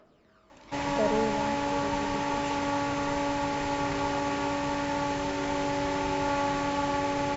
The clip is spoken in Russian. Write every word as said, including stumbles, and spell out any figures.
Вторую лампу.